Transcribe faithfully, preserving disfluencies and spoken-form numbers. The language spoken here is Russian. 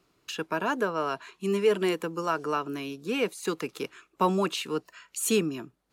Порадовало, и, наверное, это была главная идея все-таки помочь вот семьям.